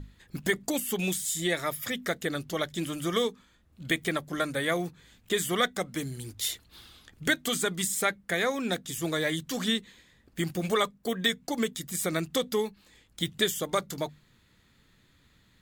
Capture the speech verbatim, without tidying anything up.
Mpekoso musiera Afrika kenantola kinzonzolo bekena kulanda yau kezola kabe mingi. Beto zabisaka yau na kizunga ya Ituri pimpumbula kode kome kitisa na ntoto kite swabatu